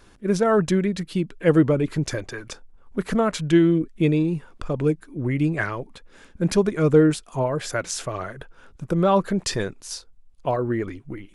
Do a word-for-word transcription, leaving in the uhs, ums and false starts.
It is our duty to keep everybody contented. We cannot do any public weeding out until the others are satisfied that the malcontents are really we.